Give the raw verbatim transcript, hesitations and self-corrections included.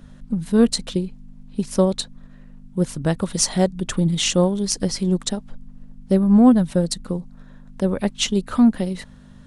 Vertically, he thought, with the back of his head between his shoulders as he looked up. They were more than vertical, they were actually concave.